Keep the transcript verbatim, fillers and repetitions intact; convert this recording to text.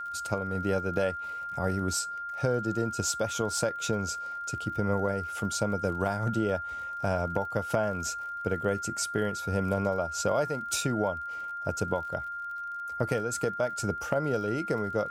was telling me the other day how he was herded into special sections to keep him away from some of the rowdier uh, Boca fans, but a great experience for him nonetheless. So I think two one uh, to Boca. Okay, let's get back to the Premier League, and we've got